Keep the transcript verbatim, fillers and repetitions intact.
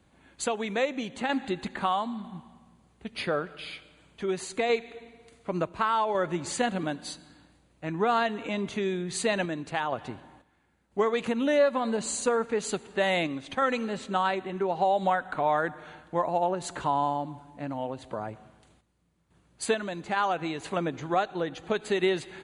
So we may be tempted to come to church to escape from the power of these sentiments and run into sentimentality, where we can live on the surface of things, turning this night into a Hallmark card where all is calm and all is bright. Sentimentality, as Fleming Rutledge puts it, is